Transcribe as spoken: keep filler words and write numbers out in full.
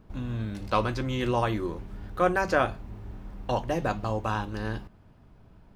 อืมแต่มันจะมีรอยอยู่ก็น่าจะออกได้แบบเบาบางนะ